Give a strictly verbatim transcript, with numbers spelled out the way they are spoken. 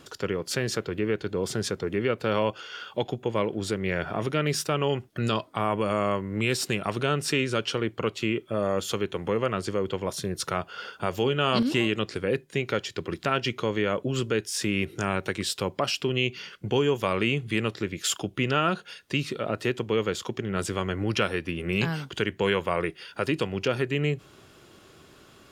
ktorý od sedemdesiateho deviateho do osemdesiateho deviateho okupoval územie Afganistanu. No a miestni Afgánci začali proti Sovietom bojovať, nazývajú to vlastenecká vojna. Mm-hmm. Tie jednotlivé etnika, či to boli Tádžikovia, Uzbeci, takisto Paštúni, bojovali v jednotlivých skupinách. Tých, a tieto bojové skupiny nazývame mudžahedíny, ktorí bojovali. A títo mudžahedíny